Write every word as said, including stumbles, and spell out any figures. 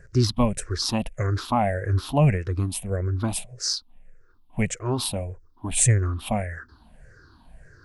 these boats were set on fire and floated against the Roman vessels, which also were soon on fire.